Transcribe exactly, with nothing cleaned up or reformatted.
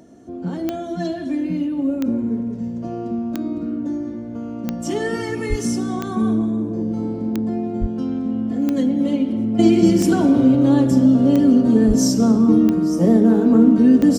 I know every word to every song, and they make these lonely nights a little less long, 'cause then I'm under the